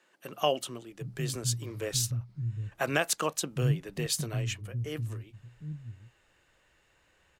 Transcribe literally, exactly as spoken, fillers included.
and ultimately the business investor. And that's got to be the destination for every